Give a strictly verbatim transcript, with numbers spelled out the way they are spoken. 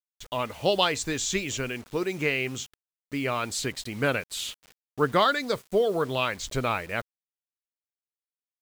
on home ice this season, including games beyond sixty minutes. Regarding the forward lines tonight, after